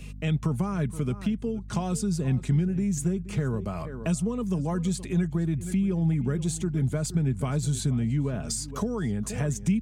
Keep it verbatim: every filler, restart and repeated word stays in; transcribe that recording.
and provide for the people, causes, and communities they care about. As one of the largest integrated fee-only registered investment advisors in the U S, Corient has deep